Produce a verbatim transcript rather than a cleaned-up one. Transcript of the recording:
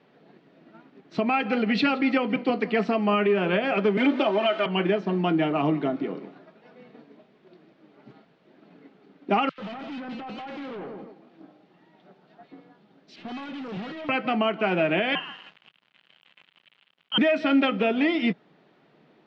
ಸಮಾಜದಲ್ಲಿ ವಿಷ ಬೀಜ ಬಿತ್ತುವಂತ ಕೆಲಸ ಮಾಡಿದ್ದಾರೆ, ಅದರ ವಿರುದ್ಧ ಹೋರಾಟ ಮಾಡಿದ್ದಾರೆ ಸನ್ಮಾನ್ಯ ರಾಹುಲ್ ಗಾಂಧಿ ಅವರು. ಯಾರು ಭಾರತೀಯ ಜನತಾ ಪಾರ್ಟಿಯವರು ಸಮಾಜದ ಹೊಡೆಯುವ ಪ್ರಯತ್ನ ಮಾಡ್ತಾ ಇದ್ದಾರೆ. ಇದೇ ಸಂದರ್ಭದಲ್ಲಿ